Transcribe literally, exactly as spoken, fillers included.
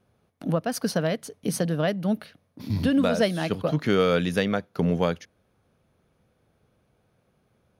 On ne voit pas ce que ça va être, et ça devrait être donc de nouveaux bah, iMac. Surtout quoi. que euh, les iMac, comme on voit actuellement,